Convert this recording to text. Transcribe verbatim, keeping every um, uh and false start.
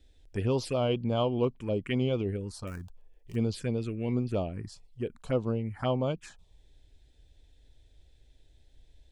The hillside now looked like any other hillside, innocent as a woman's eyes, yet covering how much?